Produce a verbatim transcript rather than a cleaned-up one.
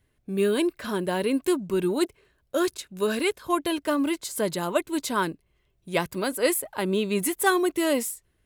میٲنۍ خانٛدارنۍ تہٕ بہٕ روٗدۍ أچھ وہرِتھ ہوٹل کمرٕچ سجاوٹ وٕچھان یتھ منٛز أسۍ امی وز ژامٕتۍ ٲسۍ۔